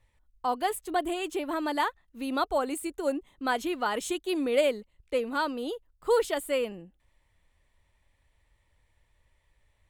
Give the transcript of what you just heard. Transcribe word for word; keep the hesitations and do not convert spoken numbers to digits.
ऑगस्टमध्ये जेव्हा मला विमा पॉलिसीतून माझी वार्षिकी मिळेल तेव्हा मी खुश असेन.